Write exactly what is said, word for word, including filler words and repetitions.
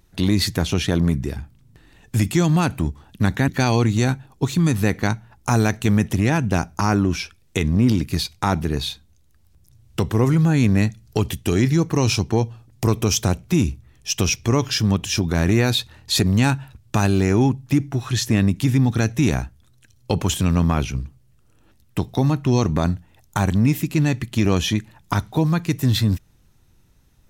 κλείσει τα social media. Δικαίωμά του να κάνει όργια όχι με δέκα αλλά και με τριάντα άλλους ενήλικες άντρες. Το πρόβλημα είναι ότι το ίδιο πρόσωπο πρωτοστατεί στο σπρώξιμο της Ουγγαρίας σε μια παλαιού τύπου χριστιανική δημοκρατία, όπως την ονομάζουν. Το κόμμα του Όρμπαν αρνήθηκε να επικυρώσει ακόμα και την συνθήκη